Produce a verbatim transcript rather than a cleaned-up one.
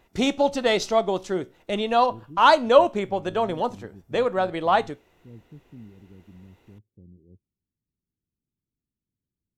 People today struggle with truth. And you know, I know people that don't even want the truth. They would rather be lied to.